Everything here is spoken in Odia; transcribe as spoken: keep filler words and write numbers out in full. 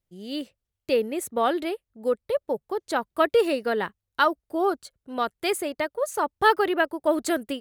ଇଃ! ଟେନିସ୍ ବଲ୍‌ରେ ଗୋଟେ ପୋକ ଚକଟି ହେଇଗଲା, ଆଉ କୋଚ୍ ମତେ ସେଇଟାକୁ ସଫା କରିବାକୁ କହୁଛନ୍ତି!